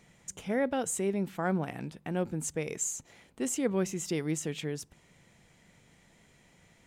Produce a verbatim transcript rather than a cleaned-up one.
care about saving farmland and open space. This year, Boise State researchers